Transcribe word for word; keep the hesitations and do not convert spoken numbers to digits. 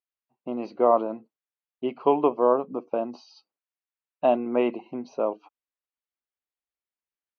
in his garden, he called over the fence and made himself